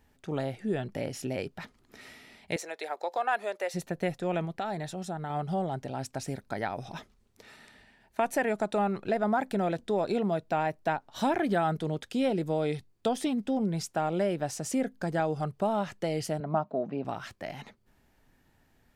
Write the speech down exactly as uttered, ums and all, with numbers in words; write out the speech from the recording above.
tulee hyönteisleipä. Ei se nyt ihan kokonaan hyönteisistä tehty ole, mutta ainesosana on hollantilaista sirkkajauhoa. Fazer, joka tuon leivän markkinoille tuo, ilmoittaa, että harjaantunut kieli voi tosin tunnistaa leivässä sirkkajauhon paahteisen makuvivahteen.